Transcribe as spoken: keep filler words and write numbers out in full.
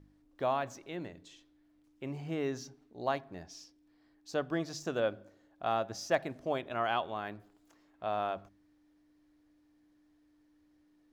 God's image, in His likeness. So that brings us to the, uh, the second point in our outline. Uh,